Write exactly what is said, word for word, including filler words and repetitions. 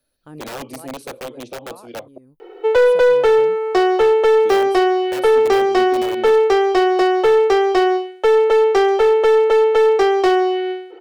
Genau diesen Misserfolg nicht nochmal zu wiederholen.